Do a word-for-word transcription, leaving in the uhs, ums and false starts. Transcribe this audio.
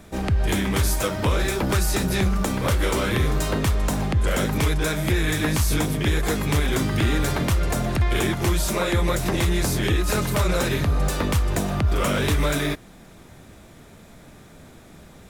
И мы с тобою посидим, поговорим, как мы доверились судьбе, как мы любили. И пусть в моем окне не светят фонари, твои молитвы.